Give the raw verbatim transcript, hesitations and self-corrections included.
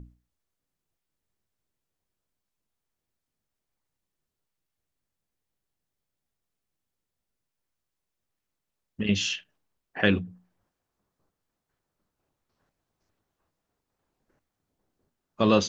ماشي. حلو. خلاص.